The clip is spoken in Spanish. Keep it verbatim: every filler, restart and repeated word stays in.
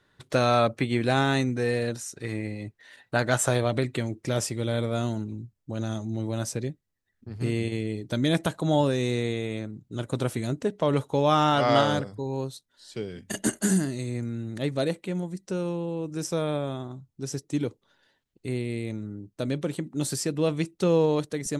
Está Peaky Blinders, eh, La Casa de Papel, que es un clásico, la verdad, un buena, muy buena serie. Ujú. Eh, también estás como de narcotraficantes, Pablo Escobar, Ah, Narcos. sí. Em, hay varias que hemos visto de esa, de ese estilo. Em, también, por ejemplo, no sé si tú has visto esta que se llama